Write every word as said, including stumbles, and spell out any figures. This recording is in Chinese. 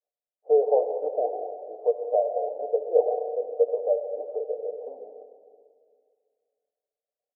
最后一只俘虏据说是在某日的夜晚被一个正在取水的年轻女子